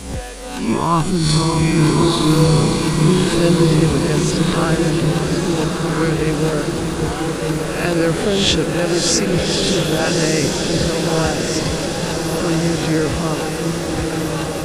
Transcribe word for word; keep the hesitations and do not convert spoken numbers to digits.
You often saw music sensitive against the time and where they were, and their friendship never ceased to that day until last, for years, year upon.